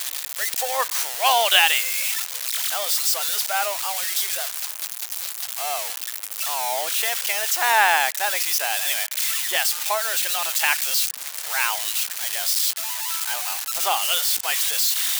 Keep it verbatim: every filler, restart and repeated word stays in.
Ready for Crawdaddy. Now listen, son, in this battle, I want you to keep that... Oh. Oh, champ can't attack. That makes me sad. Anyway, yes, partners cannot attack this round, I guess. I don't know. Huzzah, let us spice this